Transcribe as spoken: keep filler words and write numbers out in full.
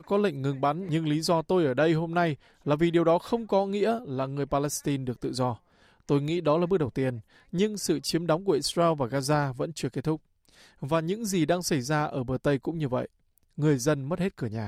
có lệnh ngừng bắn, nhưng lý do tôi ở đây hôm nay là vì điều đó không có nghĩa là người Palestine được tự do. Tôi nghĩ đó là bước đầu tiên, nhưng sự chiếm đóng của Israel và Gaza vẫn chưa kết thúc. Và những gì đang xảy ra ở bờ Tây cũng như vậy. Người dân mất hết cửa nhà.